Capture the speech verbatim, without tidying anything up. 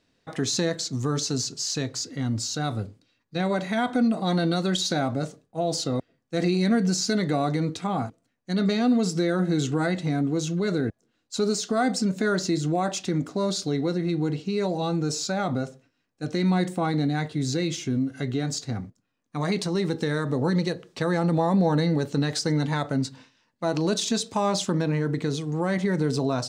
chapter six, verses six and seven. Now it happened on another Sabbath also that he entered the synagogue and taught. And a man was there whose right hand was withered. So the scribes and Pharisees watched him closely, whether he would heal on the Sabbath, that they might find an accusation against him. Now, I hate to leave it there, but we're going to get carry on tomorrow morning with the next thing that happens. But let's just pause for a minute here, because right here there's a lesson.